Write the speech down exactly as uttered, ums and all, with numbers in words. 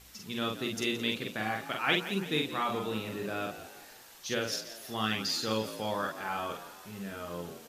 you know, if they did make it back. But I think they probably ended up just flying so far out, you know,